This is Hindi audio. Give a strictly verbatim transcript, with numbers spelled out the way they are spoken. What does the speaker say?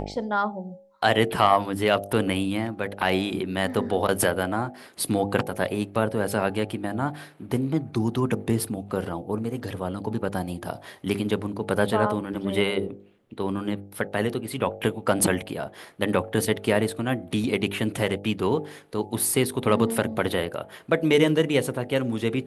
एडिक्शन ना हो। अरे था मुझे, अब तो नहीं है, बट आई मैं तो बहुत ज़्यादा ना स्मोक करता था। एक बार तो ऐसा आ गया कि मैं ना दिन में दो दो डब्बे स्मोक कर रहा हूँ, और मेरे घर वालों को भी पता नहीं था। लेकिन जब उनको पता चला तो बाप उन्होंने रे। मुझे तो उन्होंने फट पहले तो किसी डॉक्टर को कंसल्ट किया। देन डॉक्टर सेड कि यार इसको ना डी एडिक्शन थेरेपी दो, तो उससे इसको थोड़ा बहुत फ़र्क हम्म। पड़ जाएगा। बट मेरे अंदर भी ऐसा था कि यार मुझे भी